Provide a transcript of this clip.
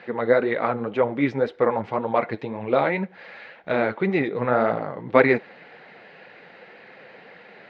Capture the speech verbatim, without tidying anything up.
che magari hanno già un business però non fanno marketing online, eh, quindi una varietà